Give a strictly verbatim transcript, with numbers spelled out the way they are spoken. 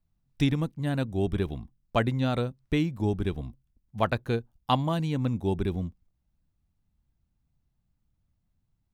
തിരുമജ്ഞാന ഗോപുരവും പടിഞ്ഞാറ് പേയ് ഗോപുരവും വടക്ക് അമ്മാനിയമ്മൻ ഗോപുരവും